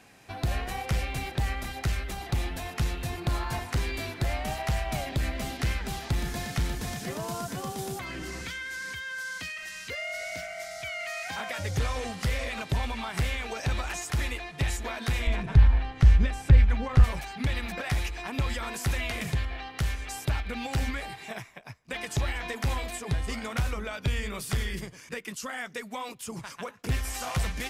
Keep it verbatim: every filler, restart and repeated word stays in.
They can try if they want to. What pits are a bit